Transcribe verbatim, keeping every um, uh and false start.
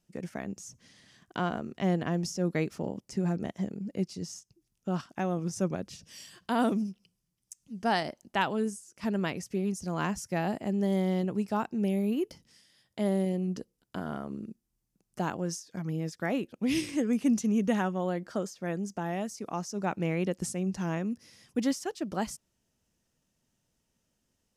good friends. Um, and I'm so grateful to have met him. It's just, ugh, I love him so much. Um, but that was kind of my experience in Alaska. And then we got married, and um, that was, I mean, it was great. We, we continued to have all our close friends by us who also got married at the same time, which is such a blessing.